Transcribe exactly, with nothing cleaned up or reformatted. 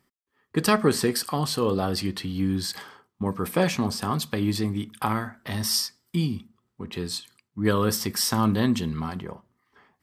Guitar Pro six also allows you to use more professional sounds by using the R S E, which is Realistic Sound Engine module.